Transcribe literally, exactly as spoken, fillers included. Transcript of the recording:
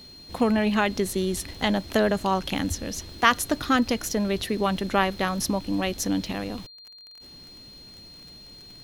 coronary heart disease, and a third of all cancers. That's the context in which we want to drive down smoking rates in Ontario.